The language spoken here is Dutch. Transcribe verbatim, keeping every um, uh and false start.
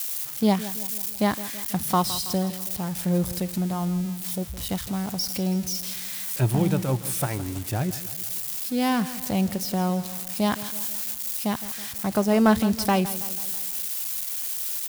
Ja, ja. En vasten, daar verheugde ik me dan op, zeg maar, als kind. En vond je dat ook fijn in die tijd? Ja, ik denk het wel. Ja, ja. Maar ik had helemaal geen twijfel.